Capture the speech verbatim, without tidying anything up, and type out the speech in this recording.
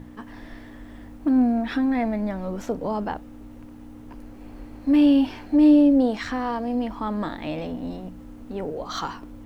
มันข้างในมันยังรู้สึกว่าแบบไม่ไม่มีค่าไม่มีความหมายอะไรอย่างนี้อยู่อะค่ะ